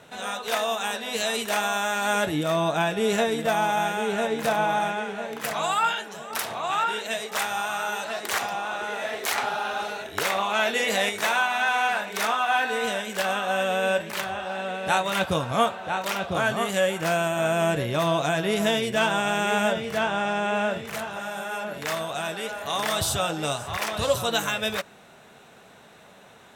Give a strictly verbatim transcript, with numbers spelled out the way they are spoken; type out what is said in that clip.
یا علی حیدر یا علی حیدر علی حیدر علی حیدر یا علی حیدر یا علی حیدر دعوا نکن ها دعوا نکن علی حیدر یا علی حیدر یا علی ماشاءالله تو رو خدا همه